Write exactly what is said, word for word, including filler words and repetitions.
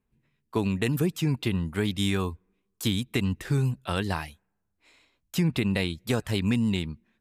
cùng đến với chương trình radio Chỉ Tình Thương Ở Lại. Chương trình này do thầy Minh Niệm